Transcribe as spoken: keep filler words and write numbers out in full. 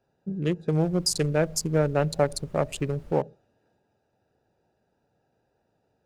legte Moritz dem Leipziger Landtag zur Verabschiedung vor.